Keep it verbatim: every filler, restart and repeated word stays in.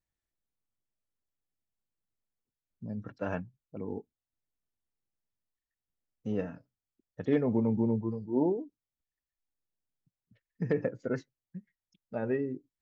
main bertahan. Kalau iya, jadi nunggu nunggu nunggu nunggu, terus nanti